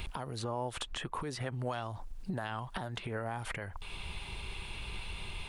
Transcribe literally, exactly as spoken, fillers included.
I resolved to quiz him well, now and hereafter.